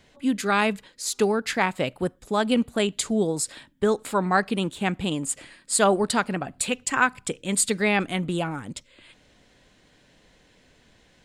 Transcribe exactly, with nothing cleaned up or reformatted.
You drive store traffic with plug-and-play tools built for marketing campaigns. So we're talking about TikTok to Instagram and beyond.